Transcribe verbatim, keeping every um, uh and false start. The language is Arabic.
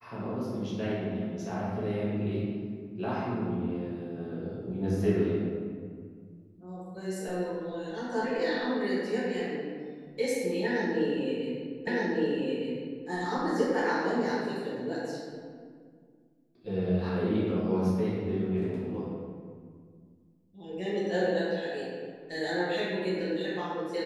بس مش دايمًا يعني ساعات كده يعمل إيه، لحن وي وينزّله يعني. آه، كويس أوي والله. آه، طريق عمرو دياب يعني اسم يعني يعني آآ عمرو دياب بقى عالمي على فكرة دلوقتي. آآ حقيقي بقى هو يستاهل بيني وبينِك والله. آه، جامد أوي أوي الحقيقة. آآ أنا باحبه جدًا، باحب عمرو دياب